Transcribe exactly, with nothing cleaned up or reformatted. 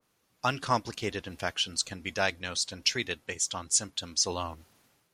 Uncomplicated infections can be diagnosed and treated based on symptoms alone.